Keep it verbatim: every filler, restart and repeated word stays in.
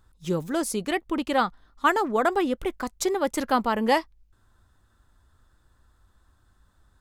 எவ்ளோ சிகரெட் புடிக்கிறான், ஆனா உடம்ப எப்படி கச்சுன்னு வச்சிருக்கான் பாருங்க.